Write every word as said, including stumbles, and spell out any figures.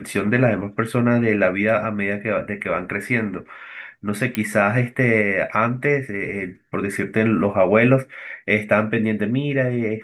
percepción de las demás personas de la vida a medida que, va- de que van creciendo. No sé, quizás este, antes, eh, por decirte, los abuelos estaban pendientes, mira,